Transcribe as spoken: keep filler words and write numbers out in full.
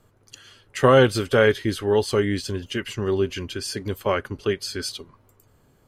Triads of deities were also used in Egyptian religion to signify a complete system.